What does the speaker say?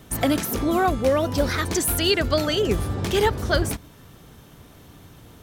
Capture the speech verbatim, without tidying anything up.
and explore a world you'll have to see to believe. Get up close